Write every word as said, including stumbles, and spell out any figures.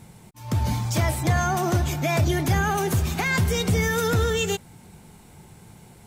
Just know that you don't